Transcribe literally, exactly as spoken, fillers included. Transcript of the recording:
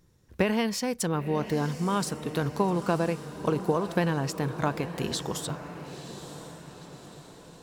Perheen seitsemänvuotiaan maassatytön koulukaveri oli kuollut venäläisten rakettiiskussa.